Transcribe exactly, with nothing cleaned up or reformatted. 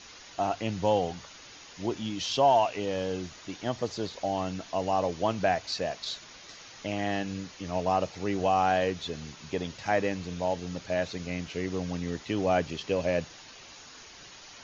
uh, in vogue, what you saw is the emphasis on a lot of one-back sets and, you know, a lot of three wides and getting tight ends involved in the passing game. So even when you were two wides, you still had